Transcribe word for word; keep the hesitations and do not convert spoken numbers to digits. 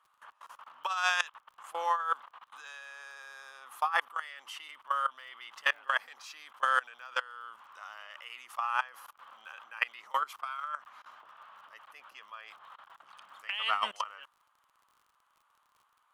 but for the five grand cheaper, maybe ten grand cheaper, and another uh, eighty-five, ninety horsepower, I think you might think about one of